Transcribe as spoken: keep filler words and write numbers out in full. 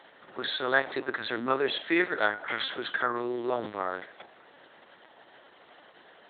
was selected because her mother's favourite actress was Carole Lombard.